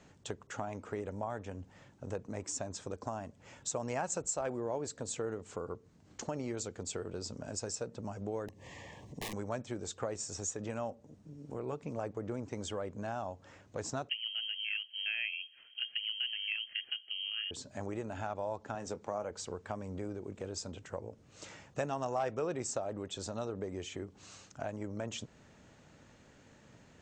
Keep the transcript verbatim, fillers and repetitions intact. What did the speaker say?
to try and create a margin that makes sense for the client. So on the asset side, we were always conservative for twenty years of conservatism. As I said to my board, when we went through this crisis, I said, you know, we're looking like we're doing things right now, but it's not. And we didn't have all kinds of products that were coming due that would get us into trouble. Then on the liability side, which is another big issue, and you mentioned